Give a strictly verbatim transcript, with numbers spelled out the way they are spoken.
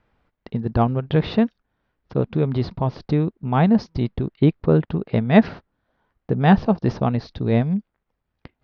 in the downward direction. So two m g is positive minus T two equal to mf. The mass of this one is two m.